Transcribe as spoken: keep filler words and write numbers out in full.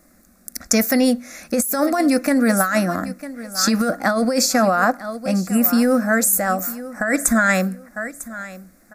Tiffany is someone you can rely on. She will always show up and give you herself, her time,